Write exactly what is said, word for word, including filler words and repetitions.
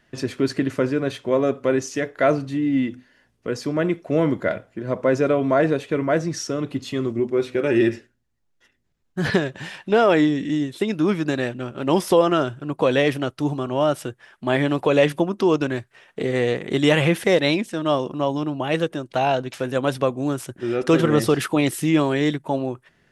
Essas coisas que ele fazia na escola parecia caso de. Parecia um manicômio, cara. Aquele rapaz era o mais, acho que era o mais insano que tinha no grupo, eu acho que era ele. Não, e, e sem dúvida, né? Não, não só na, no colégio, na turma nossa, mas no colégio como todo, né? É, ele era referência no, no aluno mais atentado, que fazia mais bagunça. Todos os Exatamente. professores conheciam ele como